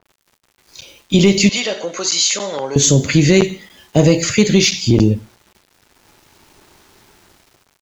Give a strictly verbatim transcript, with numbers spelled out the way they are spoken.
Il étudie la composition en leçons privées avec Friedrich Kiel.